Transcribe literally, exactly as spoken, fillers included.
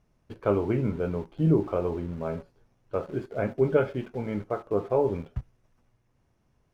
Nicht Kalorien, wenn du Kilokalorien meinst. Das ist ein Unterschied um den Faktor tausend.